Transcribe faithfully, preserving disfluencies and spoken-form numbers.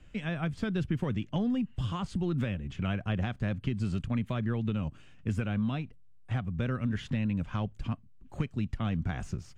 I've said this before. The only possible advantage, and I'd, I'd have to have kids as a twenty-five-year-old to know, is that I might have a better understanding of how t- quickly time passes.